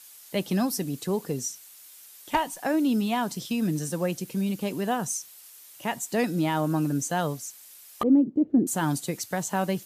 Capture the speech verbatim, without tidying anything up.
They can also be talkers. Cats only meow to humans as a way to communicate with us. Cats don't meow among themselves. They make different sounds to express how they